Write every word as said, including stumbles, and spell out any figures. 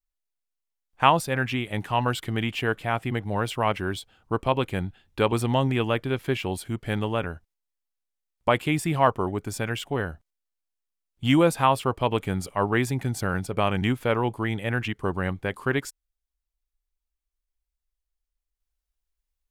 House Energy and Commerce Committee Chair Cathy McMorris Rodgers, Republican, was among the elected officials who penned the letter. By Casey Harper with the Center Square. U S House Republicans are raising concerns about a new federal green energy program that critics